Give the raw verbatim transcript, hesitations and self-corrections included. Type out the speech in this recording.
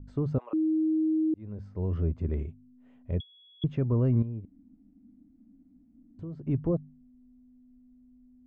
Иисусом один из служителей. Эта встреча была не Иисус и после